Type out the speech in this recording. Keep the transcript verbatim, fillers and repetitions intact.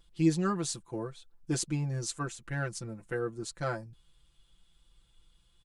He is nervous, of course, this being his first appearance in an affair of this kind.